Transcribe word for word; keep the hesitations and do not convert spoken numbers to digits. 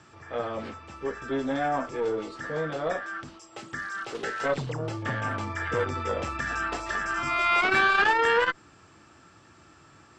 Um, what to do now is clean it up for the customer and ready to go.